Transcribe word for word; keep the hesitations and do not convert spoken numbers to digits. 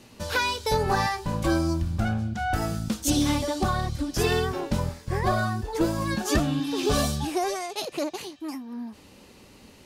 海的挖土机，海的挖土机，挖土机。